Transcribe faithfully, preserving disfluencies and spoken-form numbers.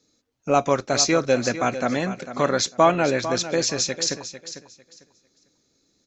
L'aportació del Departament correspon a les despeses executives.